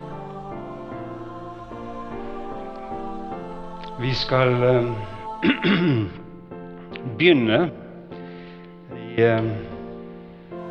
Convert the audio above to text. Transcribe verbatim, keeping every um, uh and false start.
Vi skal begynne i